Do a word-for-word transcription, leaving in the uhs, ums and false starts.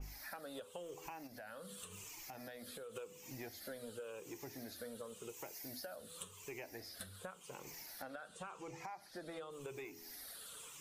hammer your whole hand down and make sure that your strings are, you're pushing the strings onto the frets themselves to get this tap sound. And that tap would have to be on the beat.